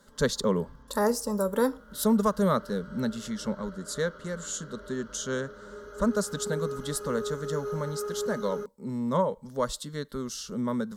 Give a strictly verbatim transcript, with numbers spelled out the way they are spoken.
Cześć Olu. Cześć, dzień dobry. Są dwa tematy na dzisiejszą audycję. Pierwszy dotyczy fantastycznego dwudziestolecia Wydziału Humanistycznego. No, właściwie to już mamy